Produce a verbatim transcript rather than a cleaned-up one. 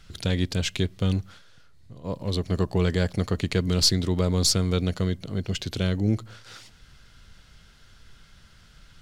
tágításképpen azoknak a kollégáknak, akik ebben a szindrómában szenvednek, amit, amit most itt rágunk.